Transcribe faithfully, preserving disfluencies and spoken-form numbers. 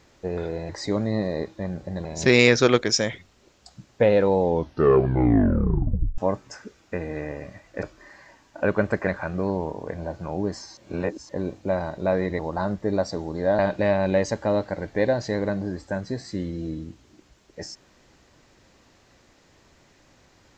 de acción en, en el... Sí, eso es lo que sé. Pero... Ford, eh, haz de cuenta que manejando en las nubes, le, el, la, la de volante, la seguridad, la, la he sacado a carretera hacia grandes distancias y es...